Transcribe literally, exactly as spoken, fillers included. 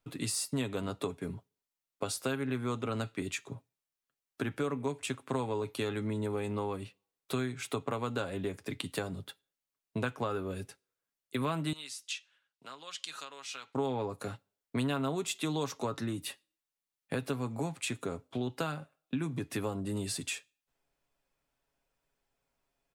из снега натопим». Поставили ведра на печку. Припер Гопчик проволоки алюминиевой новой, той, что провода электрики тянут. Докладывает: «Иван Денисович, на ложке хорошая проволока. Меня научите ложку отлить?» Этого Гопчика Плута любит Иван Денисович.